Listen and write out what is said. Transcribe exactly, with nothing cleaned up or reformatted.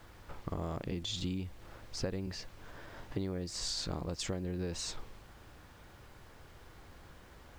uh, H D settings. Anyways, uh, let's render this.